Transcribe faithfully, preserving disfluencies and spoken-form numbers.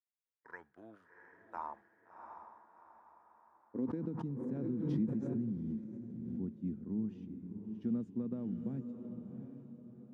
Пробув там. Проте до кінця довчитись не міг, бо ті гроші, що наскладав батько,